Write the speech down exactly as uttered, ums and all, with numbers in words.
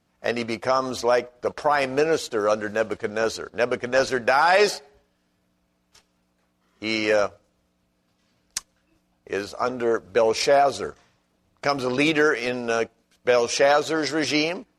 and he becomes like the prime minister under Nebuchadnezzar. Nebuchadnezzar dies. He uh, is under Belshazzar. Becomes a leader in uh, Belshazzar's regime.